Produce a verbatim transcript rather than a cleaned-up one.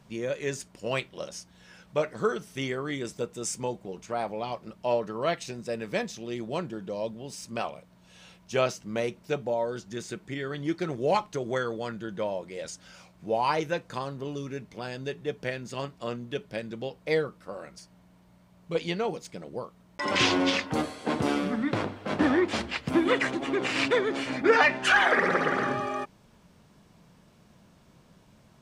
idea is pointless. But her theory is that the smoke will travel out in all directions and eventually Wonder Dog will smell it. Just make the bars disappear and you can walk to where Wonder Dog is. Why the convoluted plan that depends on undependable air currents? But you know it's going to work.